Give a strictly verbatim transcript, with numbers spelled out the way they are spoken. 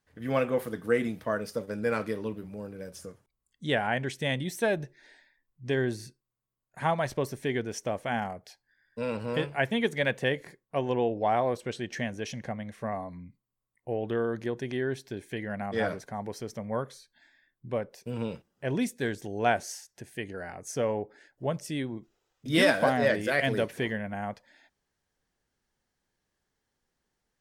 if you want to go for the grading part and stuff, and then I'll get a little bit more into that stuff. Yeah, I understand. You said there's, how am I supposed to figure this stuff out? Mm-hmm. It, I think it's going to take a little while, especially transition coming from older Guilty Gears to figuring out yeah. how this combo system works. But mm-hmm. at least there's less to figure out. So once you yeah, finally yeah, exactly. end up figuring it out,